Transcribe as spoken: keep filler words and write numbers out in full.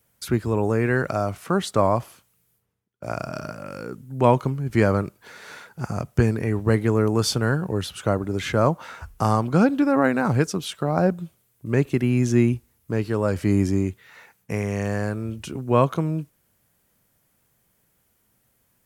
This week a little later. Uh, first off, uh, welcome if you haven't uh, been a regular listener or subscriber to the show. Um, go ahead and do that right now. Hit subscribe. Make it easy. Make your life easy. And welcome